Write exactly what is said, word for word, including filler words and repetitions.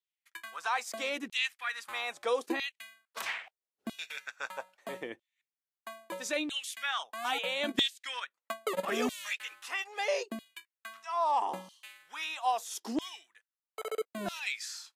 Was I scared to death by this man's ghost head? This ain't no spell. I am this good. Are you freaking kidding me? Oh, we are screwed. Nice.